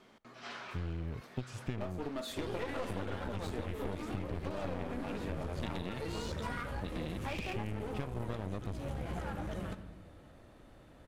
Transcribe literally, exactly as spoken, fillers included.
Eh, tot sistema la formació per la formació che riguarda la data